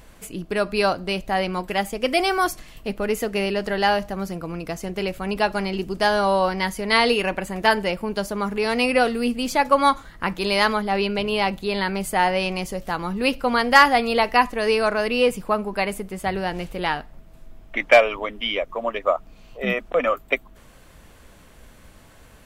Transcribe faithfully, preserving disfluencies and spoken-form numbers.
y propio de esta democracia que tenemos. Es por eso que del otro lado estamos en comunicación telefónica con el diputado nacional y representante de Juntos Somos Río Negro, Luis Di Giacomo, a quien le damos la bienvenida aquí en la mesa de En Eso Estamos. Luis, ¿cómo andás? Daniela Castro, Diego Rodríguez y Juan Cucarese te saludan de este lado. ¿Qué tal? Buen día, ¿cómo les va? Eh, bueno, te...